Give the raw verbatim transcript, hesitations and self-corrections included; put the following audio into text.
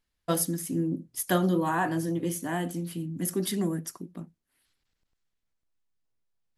próximo, assim, estando lá nas universidades, enfim. Mas continua, desculpa.